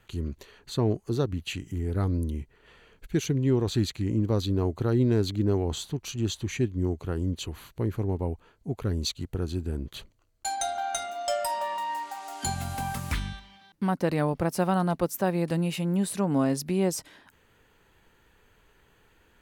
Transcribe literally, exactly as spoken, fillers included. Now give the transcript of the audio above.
Są zabici i ranni. W pierwszym dniu rosyjskiej inwazji na Ukrainę zginęło stu trzydziestu siedmiu Ukraińców, poinformował ukraiński prezydent. Materiał opracowano na podstawie doniesień Newsroomu S B S